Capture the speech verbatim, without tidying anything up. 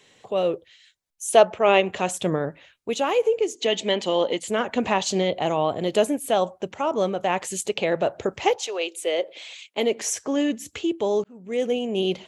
quote, subprime customer, which I think is judgmental. It's not compassionate at all. And it doesn't solve the problem of access to care, but perpetuates it and excludes people who really need